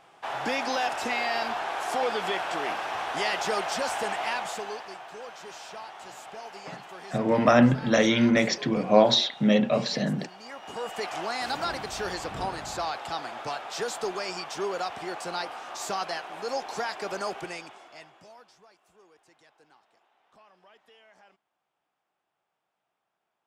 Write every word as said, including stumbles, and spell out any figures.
Big left hand for the victory. Yeah, Joe, just an absolutely gorgeous shot to spell the end for his A woman lying next to a horse made of sand. Near perfect land. I'm not even sure his opponent saw it coming, but just the way he drew it up here tonight, saw that little crack of an opening and barged right through it to get the knockout. Caught him right there, had him